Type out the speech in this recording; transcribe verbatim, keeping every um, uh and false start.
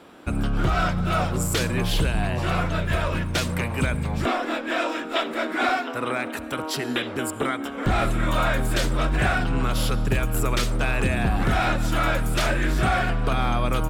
Зарешай. Танкоград. Черно-белый Танкоград. Трактор Челябинск, брат. Разрывает всех подряд. Наш отряд за вратаря. Брат, шайб, заряжай. Поворот